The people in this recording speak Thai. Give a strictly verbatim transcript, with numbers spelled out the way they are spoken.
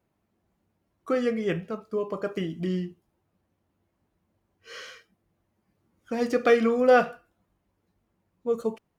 ก็ยังเห็นทำตัวปกติดีใครจะไปรู้ล่ะว่าเขา